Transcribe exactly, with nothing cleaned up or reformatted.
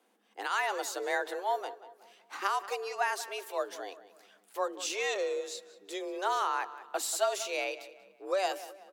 and I am a Samaritan woman. How can you ask me for a drink? For Jews do not associate with